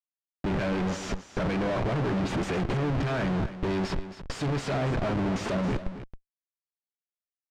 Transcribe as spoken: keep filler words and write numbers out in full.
Because, I mean, one of them used to say, killing time is suicide on the installment.